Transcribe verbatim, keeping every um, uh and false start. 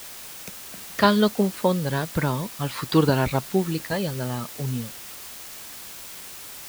Cal no confondre, però, el futur de la república i el de la unió.